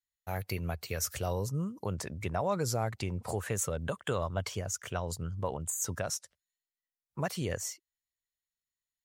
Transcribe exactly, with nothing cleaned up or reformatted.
den Matthias Clausen und genauer gesagt den Professor Doktor Matthias Clausen bei uns zu Gast. Matthias,